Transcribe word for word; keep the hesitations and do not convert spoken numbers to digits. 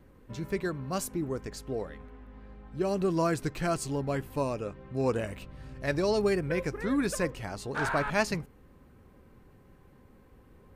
which you figure must be worth exploring. Yonder lies the castle of my father, Mordak, and the only way to make it through to said castle is by passing